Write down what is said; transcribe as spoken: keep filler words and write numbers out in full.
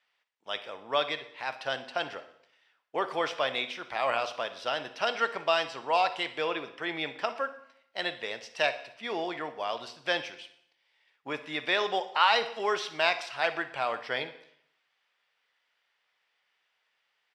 like a rugged half-ton Tundra. Workhorse by nature, powerhouse by design, the Tundra combines the raw capability with premium comfort and advanced tech to fuel your wildest adventures. With the available iForce Max hybrid powertrain,